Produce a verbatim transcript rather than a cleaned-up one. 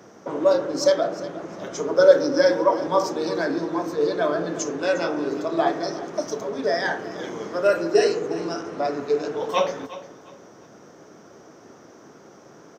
الله ابن سبع شوفوا بالك ازاي يروحوا مصر هنا يجوا مصر هنا ويعمل شغلانه ويطلع الناس قصه طويله يعني شوفوا بالك ازاي هم بعد كده وقتل